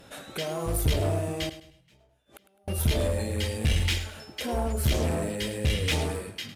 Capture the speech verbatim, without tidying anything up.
Goes with, goes with, goes with.